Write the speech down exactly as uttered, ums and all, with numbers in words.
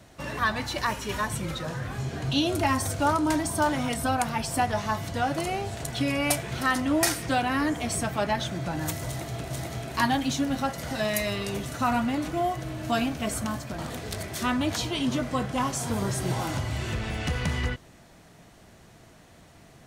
همه چی عتیقه است اینجا. این دستگاه مال سال هزار و هشتصد و هفتاد که هنوز دارن استفادهش میکنن. الان ایشون میخواد کارامل رو با این قسمت کنه. همه چی رو اینجا با دست درست میکنن.